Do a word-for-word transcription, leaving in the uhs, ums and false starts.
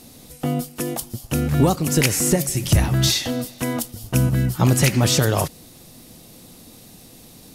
Welcome to the sexy couch. I'm gonna take my shirt off.